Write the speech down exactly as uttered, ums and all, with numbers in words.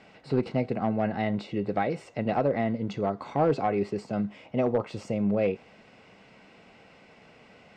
So we connect it on one end to the device and the other end into our car's audio system, and it works the same way.